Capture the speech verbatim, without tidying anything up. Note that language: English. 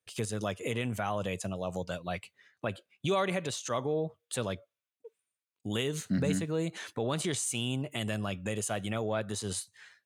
because it like it invalidates on a level that like like you already had to struggle to like live mm-hmm. basically, but once you're seen and then like they decide, you know what, this is